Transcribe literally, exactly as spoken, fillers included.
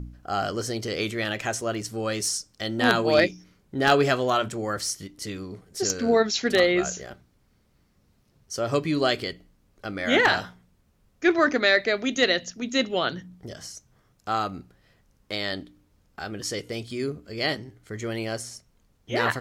uh, listening to Adriana Casaletti's voice, and now oh we now we have a lot of dwarves to, to just dwarves for days. About, yeah. So I hope you like it, America. Yeah. Good work, America. We did it. We did one. Yes. Um, and I'm going to say thank you again for joining us. Yeah. Now for